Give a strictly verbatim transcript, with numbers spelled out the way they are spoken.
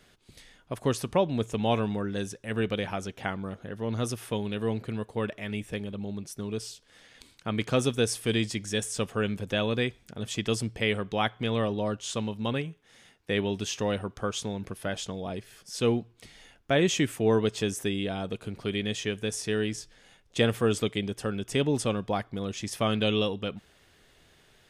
Of course, the problem with the modern world is everybody has a camera, everyone has a phone, everyone can record anything at a moment's notice. And because of this, footage exists of her infidelity, and if she doesn't pay her blackmailer a large sum of money, they will destroy her personal and professional life. So, by issue four, which is the uh, the concluding issue of this series, Jennifer is looking to turn the tables on her blackmailer. She's found out a little bit